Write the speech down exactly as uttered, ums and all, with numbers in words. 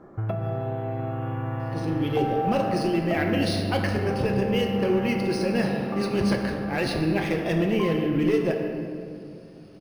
الولاده، المركز اللي ما يعملش اكثر من ثلاثمائة توليد في السنه لازم يتسكر. علاش؟ من الناحيه الامنيه للولاده